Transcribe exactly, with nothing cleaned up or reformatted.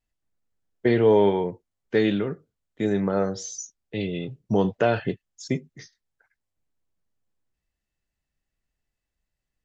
pero Taylor tiene más eh, montaje, ¿sí?